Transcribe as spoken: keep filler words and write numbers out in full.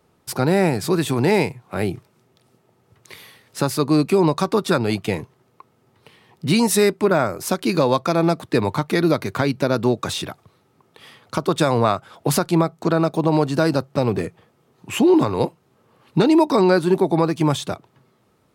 ですかね。そうでしょうね。はい。早速今日の加トちゃんの意見。人生プラン先が分からなくても書けるだけ書いたらどうかしら。加トちゃんはお先真っ暗な子供時代だったので。そうなの？何も考えずにここまで来ました。